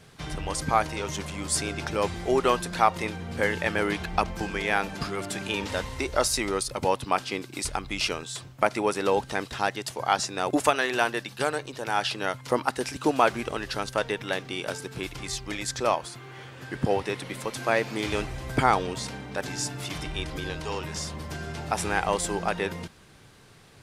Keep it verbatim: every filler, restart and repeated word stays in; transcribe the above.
Thomas Partey has reviewed seeing the club hold on to captain Pierre-Emerick Aubameyang proved to him that they are serious about matching his ambitions. Partey was a long-time target for Arsenal, who finally landed the Ghana international from Atletico Madrid on the transfer deadline day as they paid his release clause, reported to be forty-five million pounds, that is fifty-eight million dollars. Arsenal also added